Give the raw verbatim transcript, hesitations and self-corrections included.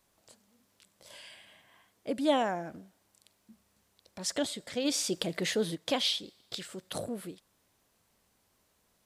Eh bien, parce qu'un secret, c'est quelque chose de caché qu'il faut trouver.